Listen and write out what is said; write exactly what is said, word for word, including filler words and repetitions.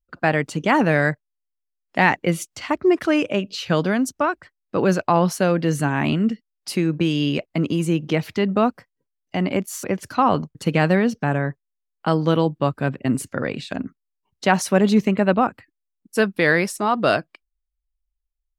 better together that is technically a children's book, but was also designed to be an easy gifted book. And it's it's called Together is Better, A Little Book of Inspiration. Jess, what did you think of the book? It's a very small book.